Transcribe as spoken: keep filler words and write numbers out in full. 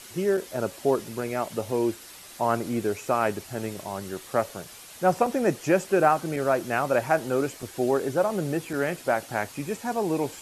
here and a port to bring out the hose on either side depending on your preference. Now, something that just stood out to me right now that I hadn't noticed before is that on the Mister Ranch backpacks, you just have a little